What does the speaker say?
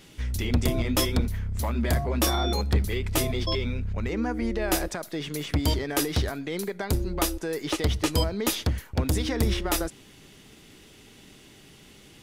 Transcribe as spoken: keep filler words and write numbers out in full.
Dem Ding im Ding, von Berg und Tal und dem Weg, den ich ging. Und immer wieder ertappte ich mich, wie ich innerlich an dem Gedanken bappte, ich dächte nur an mich. Und sicherlich war das